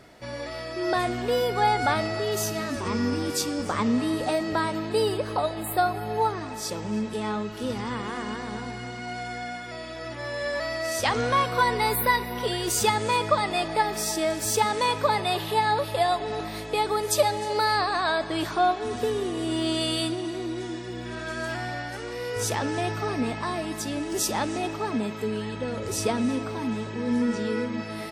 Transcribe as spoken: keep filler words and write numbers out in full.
万里月，万里声，万里树，万里烟，万里风霜，我上要行。什么款的杀气，什么款的角色，什么款的枭雄，逼阮策马对风尘。什么款的爱情，什么款的对路，什么款的温柔。